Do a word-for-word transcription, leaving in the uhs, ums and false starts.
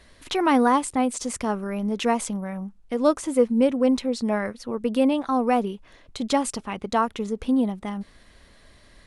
After my last night's discovery in the dressing room, it looks as if Midwinter's nerves were beginning already to justify the doctor's opinion of them.